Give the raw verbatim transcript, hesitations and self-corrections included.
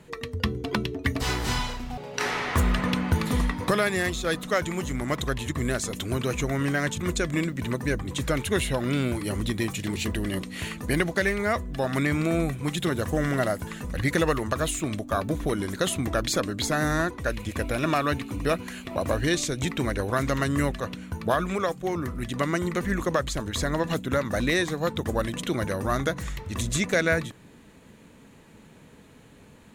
Kolani yansha itukadi muji mama tukadi kunya sa tungondo achongo milanga chimu chabinu bidima kubya bini chitanu tuko shongu ya mujinde chudi mushinto une bende bukalenga bwa munemu mujito ja ko mungala bikala balomba kasumbuka bupole likasumbuka bisa bebisa kadikatana malwa dikubya baba hesha jitunga da uranda manyoka balumula polo lujiba manyi bafiluka babisa bebisa ngaba phatula mbaleza fatoko bwana jitunga da uranda jitijikala